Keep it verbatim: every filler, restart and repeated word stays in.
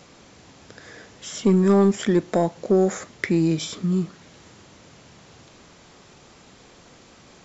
Семен Слепаков песни.